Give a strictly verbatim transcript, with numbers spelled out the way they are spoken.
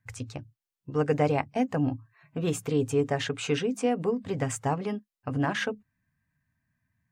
практике. Благодаря этому весь третий этаж общежития был предоставлен в наше